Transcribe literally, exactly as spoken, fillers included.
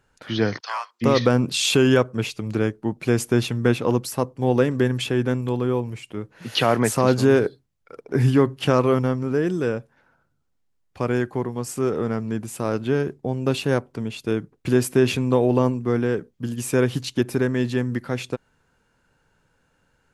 Güzel, tamam. Da Bir. ben şey yapmıştım, direkt bu PlayStation beş alıp satma olayım benim şeyden dolayı olmuştu. Bir kâr mı ettin sonra? Sadece yok, kar önemli değil de parayı koruması önemliydi sadece. Onu da şey yaptım işte, PlayStation'da olan böyle bilgisayara hiç getiremeyeceğim birkaç